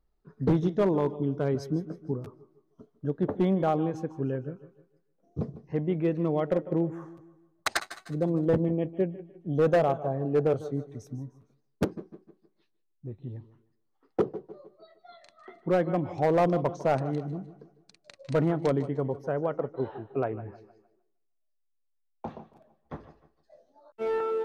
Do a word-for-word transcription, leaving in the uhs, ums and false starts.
Digital lock मिलता है इसमें पूरा, जो कि पिन डालने से खुलेगा। हेवी गेज में वाटर प्रूफ एकदम लेमिनेटेड लेदर आता है, लेदर सीट इसमें देखिए, पूरा एकदम हौला में बक्सा है, एकदम बढ़िया क्वालिटी का बक्सा है, वाटर प्रूफ प्लाई में।